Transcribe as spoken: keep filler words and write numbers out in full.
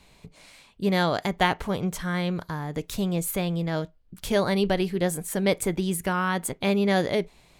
You know, at that point in time, uh, the king is saying, you know, kill anybody who doesn't submit to these gods. And, you know, it,